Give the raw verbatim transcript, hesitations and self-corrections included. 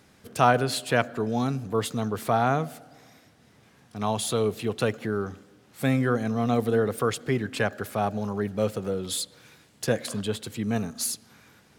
Titus chapter one, verse number five. And also, if you'll take your finger and run over there to First Peter chapter five, I want to read both of those texts in just a few minutes.